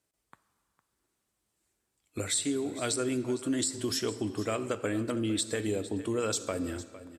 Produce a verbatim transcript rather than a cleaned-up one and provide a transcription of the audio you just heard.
L'Arxiu ha esdevingut una institució cultural depenent del Ministeri de Cultura d'Espanya.